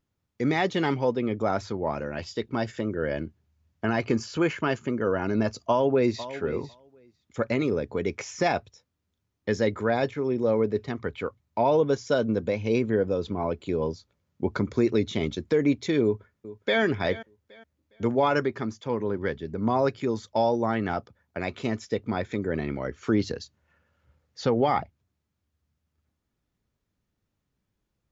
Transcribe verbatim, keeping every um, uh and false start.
Imagine I'm holding a glass of water, and I stick my finger in, and I can swish my finger around, and that's always, always true always. for any liquid, except as I gradually lower the temperature, all of a sudden the behavior of those molecules will completely change. At thirty-two Fahrenheit, the water becomes totally rigid. The molecules all line up, and I can't stick my finger in anymore. It freezes. So why?